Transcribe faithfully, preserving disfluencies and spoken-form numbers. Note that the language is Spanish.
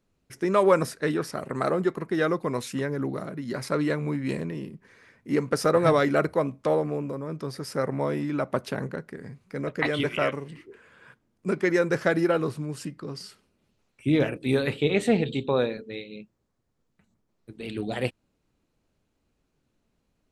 Este, y no, bueno, ellos armaron, yo creo que ya lo conocían el lugar y ya sabían muy bien y, y empezaron a bailar con todo mundo, ¿no? Entonces se armó ahí la pachanga que, que no Ah, querían qué dejar, divertido. no querían dejar ir a los músicos. Qué divertido. Es que ese es el tipo de, de, de lugares